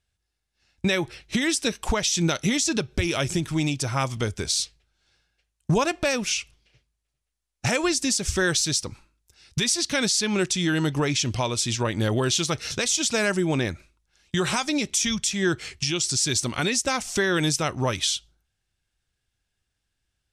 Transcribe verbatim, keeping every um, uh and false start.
Now, here's the question that, here's the debate I think we need to have about this. What about, how is this a fair system? This is kind of similar to your immigration policies right now, where it's just like, let's just let everyone in. You're having a two-tier justice system, and is that fair and is that right?